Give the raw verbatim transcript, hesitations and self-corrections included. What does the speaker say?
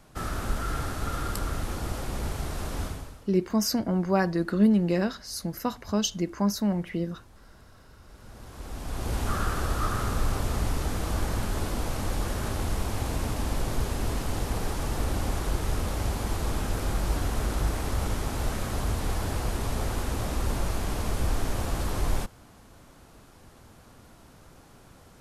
Les poinçons en bois de Grüninger sont fort proches des poinçons en cuivre.